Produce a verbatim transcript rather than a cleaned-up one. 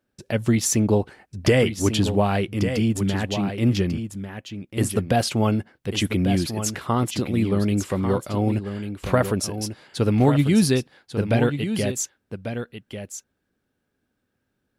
every single day, every which single is why Indeed's matching why engine Indeed's matching is the best one that you can use. It's constantly learning it's from constantly your own preferences. Your own so the more you use it, so the, the better it gets, it, the better it gets.